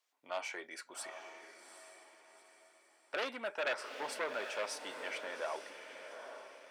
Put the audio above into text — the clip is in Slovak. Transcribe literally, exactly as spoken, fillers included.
našej diskusie. Prejdime teraz k poslednej časti dnešnej dávky.